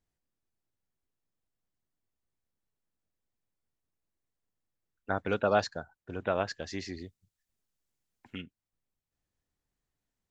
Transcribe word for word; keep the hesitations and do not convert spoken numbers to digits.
La pelota vasca, pelota vasca, sí, sí, sí. Mm.